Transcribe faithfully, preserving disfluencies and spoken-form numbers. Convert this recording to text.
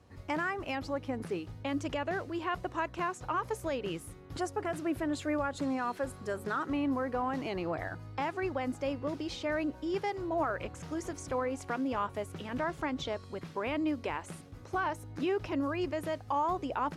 And I'm Angela Kinsey. And together we have the podcast Office Ladies. Just because we finished rewatching The Office does not mean we're going anywhere. Every Wednesday, we'll be sharing even more exclusive stories from The Office and our friendship with brand new guests. Plus, you can revisit all the Office